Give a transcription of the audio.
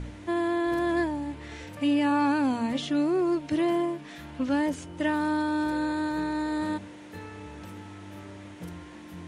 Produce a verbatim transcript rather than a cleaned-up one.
या शुभ्र वस्त्रा